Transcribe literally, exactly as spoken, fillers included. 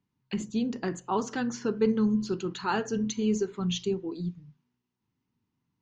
Es dient als Ausgangsverbindung zur Totalsynthese von Steroiden.